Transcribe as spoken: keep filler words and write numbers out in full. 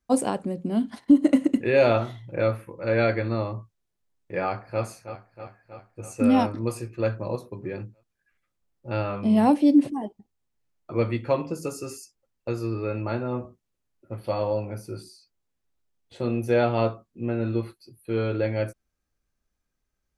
Ausatmet, ne? Ja, ja, f- äh, ja, genau. Ja, krass. Das äh, Ja, muss ich vielleicht mal ausprobieren. ja, Ähm, auf jeden Fall. aber wie kommt es, dass es, also in meiner Erfahrung ist es schon sehr hart, meine Luft für länger als